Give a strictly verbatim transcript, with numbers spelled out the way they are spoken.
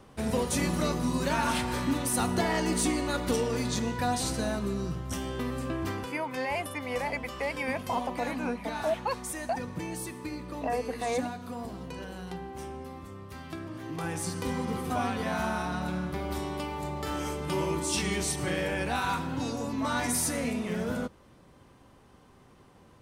Vou te procurar num satélite na torre de um castelo. Filmleysime bitti gibi fotoğrafı evet, hayır. Mas se tudo falhar, vou te esperar por mais cem anos.